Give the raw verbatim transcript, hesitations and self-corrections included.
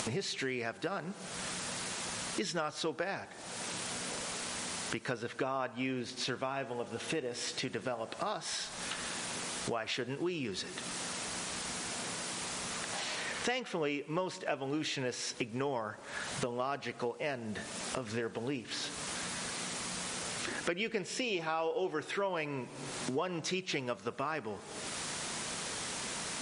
history have done is not so bad. Because if God used survival of the fittest to develop us, why shouldn't we use it? Thankfully, most evolutionists ignore the logical end of their beliefs. But you can see how overthrowing one teaching of the Bible